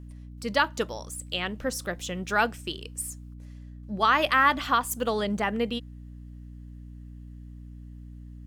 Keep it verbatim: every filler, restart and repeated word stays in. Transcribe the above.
deductibles, and prescription drug fees. Why add hospital indemnity?